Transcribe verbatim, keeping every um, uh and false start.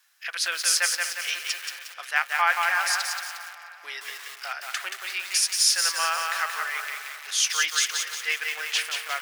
Episode seven and eight of that podcast with uh, Twin Peaks Cinema covering the Straight Story, the David Lynch film about